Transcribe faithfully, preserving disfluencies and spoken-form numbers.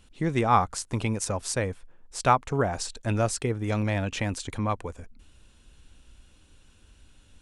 Here the ox, thinking itself safe, stopped to rest, and thus gave the young man a chance to come up with it.